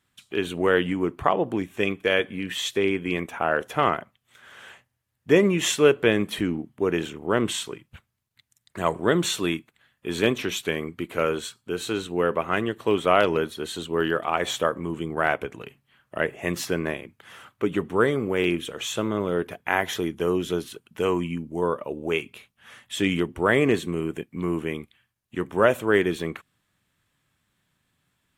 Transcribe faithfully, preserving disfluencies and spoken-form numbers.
is where you would probably think that you stay the entire time. Then you slip into what is R E M sleep. Now, R E M sleep is interesting because this is where behind your closed eyelids, this is where your eyes start moving rapidly, right? Hence the name. But your brain waves are similar to actually those as though you were awake. So your brain is move, moving, your breath rate is increasing.